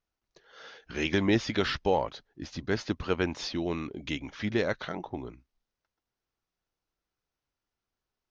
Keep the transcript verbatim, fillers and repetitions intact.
Regelmäßiger Sport ist die beste Prävention gegen viele Erkrankungen.